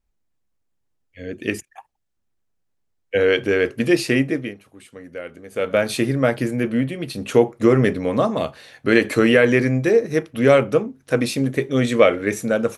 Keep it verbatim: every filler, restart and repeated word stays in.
Evet, es evet, evet. Bir de şey de benim çok hoşuma giderdi. Mesela ben şehir merkezinde büyüdüğüm için çok görmedim onu ama böyle köy yerlerinde hep duyardım. Tabii şimdi teknoloji var. Resimlerde